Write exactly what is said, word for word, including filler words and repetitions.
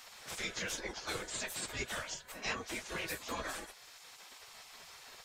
Features include six speakers, an M P three decoder,